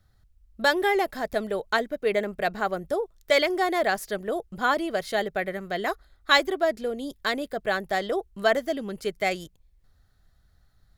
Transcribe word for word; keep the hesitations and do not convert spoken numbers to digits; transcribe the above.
బంగాళాఖాతంలో అల్పపీడనం ప్రభావంతో తెలంగాణ రాష్ట్రంలో భారీ వర్షాలు పడటం వల్ల హైదరాబాద్ లోని అనేక ప్రాంతాల్లో వరదలు ముంచెత్తాయి.